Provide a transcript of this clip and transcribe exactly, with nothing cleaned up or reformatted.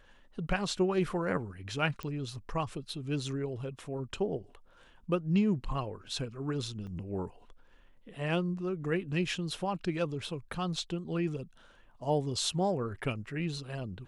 had passed away forever, exactly as the prophets of Israel had foretold. But new powers had arisen in the world, and the great nations fought together so constantly that all the smaller countries and